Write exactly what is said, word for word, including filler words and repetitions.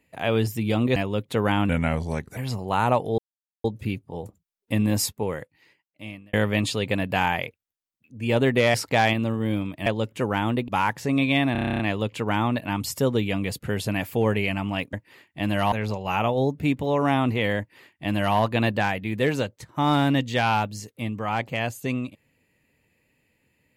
I was the youngest. I looked around and I was like, there's a lot of old, old people in this sport, and they're eventually going to die. The other day, I was this guy in the room, and I looked around at boxing again, and I looked around, and I'm still the youngest person at forty, and I'm like, and they're all, there's a lot of old people around here, and they're all going to die. Dude, there's a ton of jobs in broadcasting